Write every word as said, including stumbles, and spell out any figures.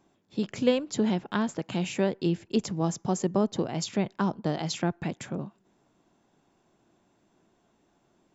he claimed to have asked the cashier if it was possible to extract out the extra petrol